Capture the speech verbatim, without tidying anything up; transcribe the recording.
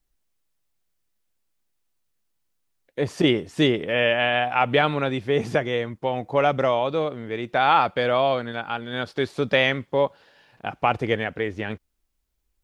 Eh sì, sì, eh, abbiamo una difesa che è un po' un colabrodo in verità, però nella- al- nello stesso tempo, a parte che ne ha presi anche